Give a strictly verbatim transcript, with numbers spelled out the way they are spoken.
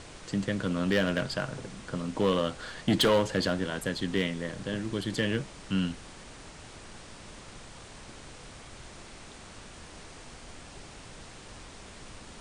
今天可能练了两下，可能过了一周才想起来再去练一练。但是如果去健身，嗯，